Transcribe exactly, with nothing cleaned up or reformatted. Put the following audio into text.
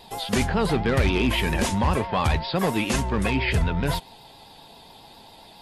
Because a variation has modified some of the information the miss